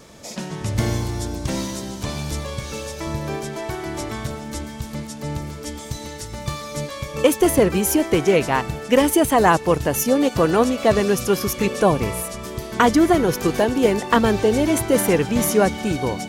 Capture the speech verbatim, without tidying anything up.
Este servicio te llega gracias a la aportación económica de nuestros suscriptores. Ayúdanos tú también a mantener este servicio activo.